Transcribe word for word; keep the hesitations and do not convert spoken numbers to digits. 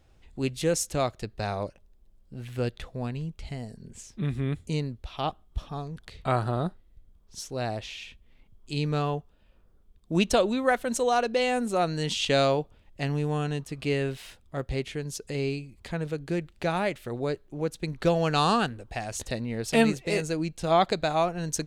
We just talked about the twenty tens mm-hmm. in pop punk uh-huh. slash emo. We talk, we reference a lot of bands on this show, and we wanted to give our patrons a kind of a good guide for what, what's been going on the past ten years. Some and of these bands it, that we talk about, and it's a